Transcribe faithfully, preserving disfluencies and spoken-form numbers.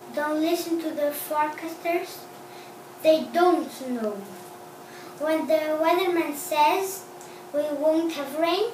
Don't listen to the forecasters. They don't know. When the weatherman says we won't have rain,